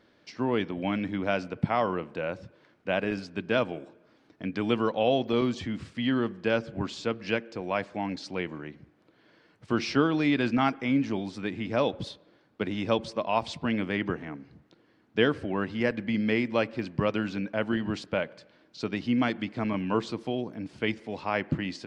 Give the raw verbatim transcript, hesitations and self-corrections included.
destroy the one who has the power of death, that is, the devil, and deliver all those who fear of death were subject to lifelong slavery. For surely it is not angels that he helps, but he helps the offspring of Abraham. Therefore he had to be made like his brothers in every respect, so that he might become a merciful and faithful high priest